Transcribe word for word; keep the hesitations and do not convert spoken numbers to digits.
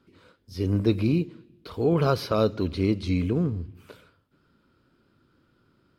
زندگی تھوڑا سا تجھے جی لوں